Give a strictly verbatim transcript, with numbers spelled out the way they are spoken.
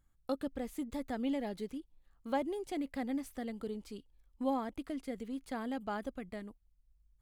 ఒక ప్రసిద్ధ తమిళ రాజుది వర్ణించని ఖనన స్థలం గురించి ఓ ఆర్టికల్ చదివి చాలా బాధపడ్డాను.